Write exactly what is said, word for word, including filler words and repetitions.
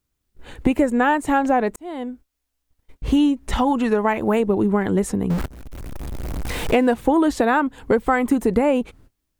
Because nine times out of ten, he told you the right way, but we weren't listening. And the foolish that I'm referring to today,